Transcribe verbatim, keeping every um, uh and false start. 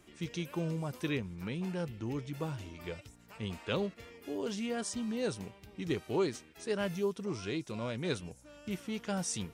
fiquei com uma tremenda dor de barriga. Então, hoje é assim mesmo, e depois será de outro jeito, não é mesmo? E fica assim,